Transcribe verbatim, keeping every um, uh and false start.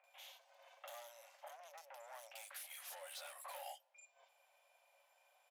Um, only did the one gig for you, far as I recall.